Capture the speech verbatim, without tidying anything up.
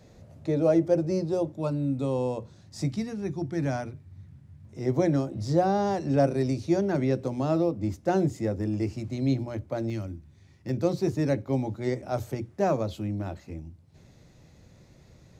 quedó ahí perdido cuando se quiere recuperar. Eh, bueno, ya la religión había tomado distancia del legitimismo español. Entonces era como que afectaba su imagen.